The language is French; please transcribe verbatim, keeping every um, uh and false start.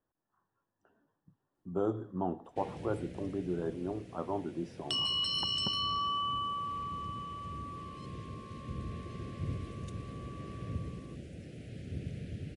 Bug manque trois fois de tomber de l'avion avant de descendre.